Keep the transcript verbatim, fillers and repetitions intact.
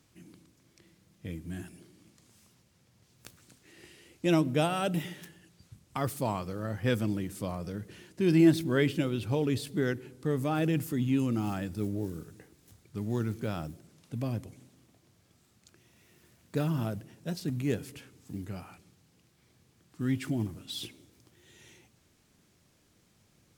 Amen. You know, God, our Father, our Heavenly Father, through the inspiration of His Holy Spirit, provided for you and I the Word, the Word of God, the Bible. God, that's a gift from God for each one of us.